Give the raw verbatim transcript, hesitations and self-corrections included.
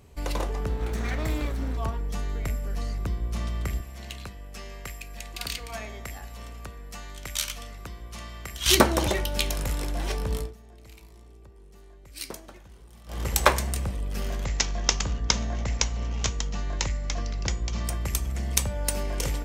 How do you move on to screen first? Not sure why I did that.